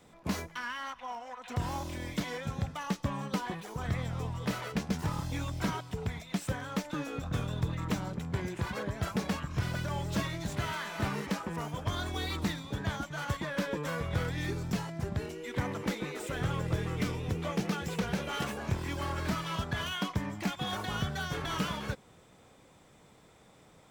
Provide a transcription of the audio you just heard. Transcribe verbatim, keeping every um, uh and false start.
I wanna talk to you about the life you live. You got to be sensible, you got to be real. Don't change your style from one way to another. Yeah, yeah, you got to be, you got to be yourself, and you go much further. You wanna come on down, come on down, down, down.